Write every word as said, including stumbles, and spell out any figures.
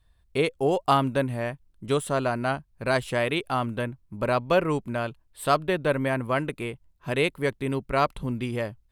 ਇਹ ਉਹ ਆਮਦਨ ਹੈ ਜੋ ਸਾਲਾਨਾ ਰਾਸ਼ਅਰੀ ਆਮਦਨ ਬਰਾਬਰ ਰੂਪ ਨਾਲ ਸਭ ਦੇ ਦਰਮਿਆਨ ਵੰਡ ਕੇ ਹਰੇਕ ਵਿਅਕਤੀ ਨੂੰ ਪ੍ਰਾਪਤ ਹੁੰਦੀ ਹੈ।